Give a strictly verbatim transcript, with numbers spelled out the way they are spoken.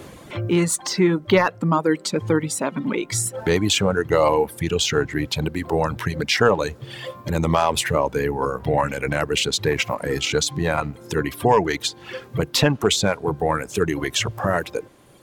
is to get the mother to thirty-seven weeks. Babies who undergo fetal surgery tend to be born prematurely, and in the MOMS trial they were born at an average gestational age just beyond thirty-four weeks, but ten percent were born at thirty weeks or prior to that.